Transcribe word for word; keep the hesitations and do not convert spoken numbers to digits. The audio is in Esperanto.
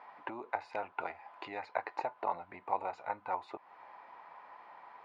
Du asertoj, kies akcepton mi povas antaŭsubi.